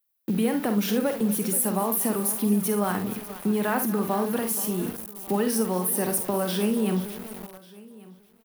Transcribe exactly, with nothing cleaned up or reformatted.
Бентам живо интересовался русскими делами, не раз бывал в России, пользовался расположением